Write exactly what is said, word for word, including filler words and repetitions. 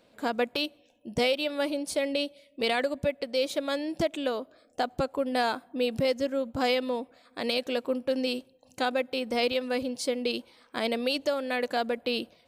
కాబట్టి ధైర్యం వహించండి. మీరు అడుగుపెట్టు దేశమంతట్లో తప్పకుండా మీ బెదురు భయము అనేకులకు ఉంటుంది. కాబట్టి ధైర్యం వహించండి. ఆయన మీతో ఉన్నాడు కాబట్టి